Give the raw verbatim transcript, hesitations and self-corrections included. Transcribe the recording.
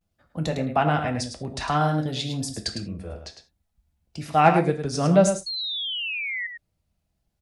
unter dem Banner eines brutalen Regimes betrieben wird. Die Frage wird besonders